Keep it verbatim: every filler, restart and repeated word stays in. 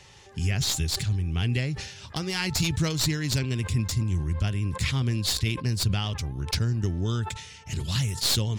Yes, this coming Monday, on the I T Pro Series, I'm going to continue rebutting common statements about a return to work and why it's so